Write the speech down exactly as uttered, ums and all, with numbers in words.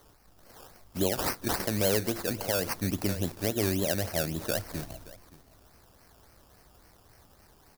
York ist an Meredith und Harrison beginnt mit Gregory eine heimliche Öffnung.